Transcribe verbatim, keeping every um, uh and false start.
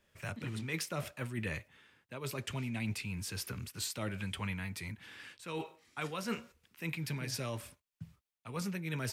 that, but mm-hmm. it was make stuff every day. That was like twenty nineteen systems. This started in twenty nineteen. So I wasn't thinking to myself, I wasn't thinking to myself,